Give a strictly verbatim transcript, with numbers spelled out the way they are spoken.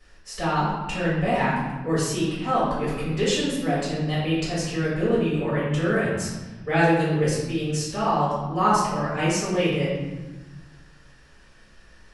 Stop, turn back, or seek help if conditions threaten that may test your ability or endurance, rather than risk being stalled, lost, or isolated.